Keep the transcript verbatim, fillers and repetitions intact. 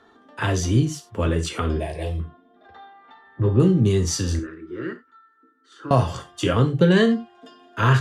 Aziz bolajonlarim, bugun men sizlarga Sohibjon bilan